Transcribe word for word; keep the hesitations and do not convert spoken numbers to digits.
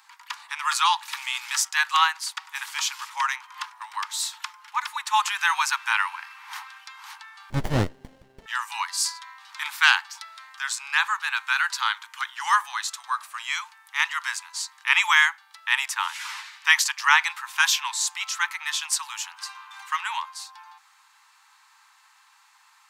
And the result can mean missed deadlines, inefficient reporting, or worse. What if we told you there was a better way? Okay. Your voice. In fact, there's never been a better time to put your voice to work for you and your business. Anywhere, anytime. Thanks to Dragon Professional Speech Recognition Solutions from Nuance.